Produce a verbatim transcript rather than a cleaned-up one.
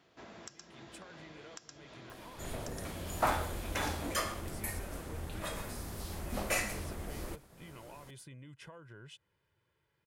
New chargers.